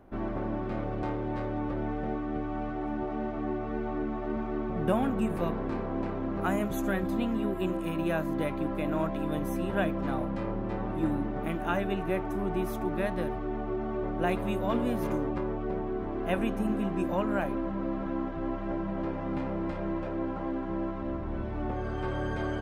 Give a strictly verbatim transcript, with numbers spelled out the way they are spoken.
Don't give up. I am strengthening you in areas that you cannot even see right now. You and I will get through this together, like we always do. Everything will be alright.